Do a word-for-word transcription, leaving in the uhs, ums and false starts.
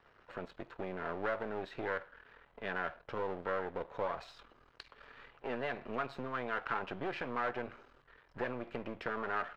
difference between our revenues here and our total variable costs. And then once knowing our contribution margin, then we can determine our